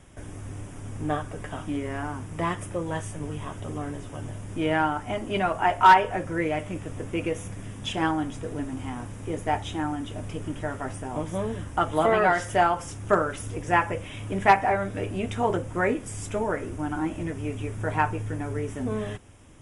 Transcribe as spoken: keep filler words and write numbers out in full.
not become. Yeah. That's the lesson we have to learn as women. Yeah, and you know, I, I agree. I think that the biggest challenge that women have is that challenge of taking care of ourselves, mm-hmm. of loving first. ourselves first. Exactly. In fact, I remember you told a great story when I interviewed you for Happy for No Reason. Mm-hmm.